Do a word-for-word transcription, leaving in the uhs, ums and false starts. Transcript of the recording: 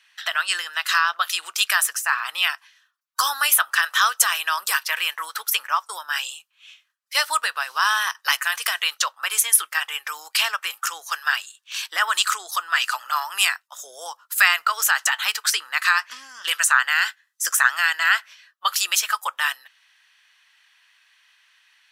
แต่น้องอย่าลืมนะคะบางทีวุฒิการศึกษาเนี่ยก็ไม่สำคัญเท่าใจน้องอยากจะเรียนรู้ทุกสิ่งรอบตัวไหมพี่อ้อยพูดบ่อยๆว่าหลายครั้งที่การเรียนจบไม่ได้สิ้นสุดการเรียนรู้แค่เราเปลี่ยนครูคนใหม่และวันนี้ครูคนใหม่ของน้องเนี่ยโอ้โหแฟนก็อุตส่าห์จัดให้ทุกสิ่งนะคะเรียนภาษานะศึกษางานนะบางทีไม่ใช่เขากดดัน